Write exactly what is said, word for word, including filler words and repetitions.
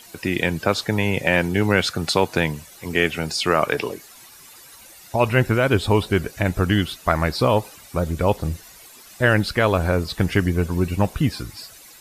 in Tuscany and numerous consulting engagements throughout Italy. I'll Drink to That is hosted and produced by myself, Levy Dalton. Aaron Scala has contributed original pieces.